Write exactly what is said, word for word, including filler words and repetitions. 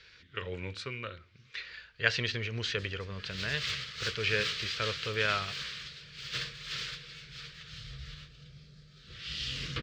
rovnocenné? Ja si myslím, že musia byť rovnocenné, pretože tí starostovia